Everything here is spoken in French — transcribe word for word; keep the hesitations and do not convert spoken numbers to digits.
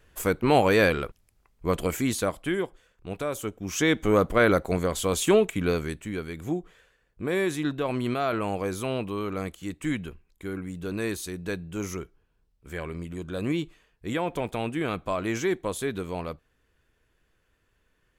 parfaitement réel. Votre fils Arthur monta se coucher peu après la conversation qu'il avait eue avec vous, mais il dormit mal en raison de l'inquiétude que lui donnaient ses dettes de jeu. Vers le milieu de la nuit, ayant entendu un pas léger passer devant la